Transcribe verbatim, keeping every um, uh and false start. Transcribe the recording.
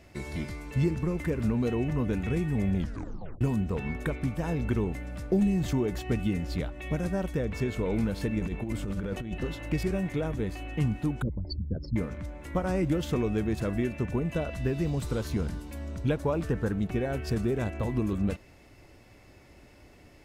y el broker número uno del Reino Unido, London Capital Group, unen su experiencia para darte acceso a una serie de cursos gratuitos que serán claves en tu capacitación. Para ello solo debes abrir tu cuenta de demostración, la cual te permitirá acceder a todos los mercados